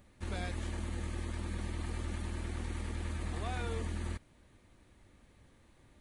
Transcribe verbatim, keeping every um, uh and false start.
Dispatch. Hello?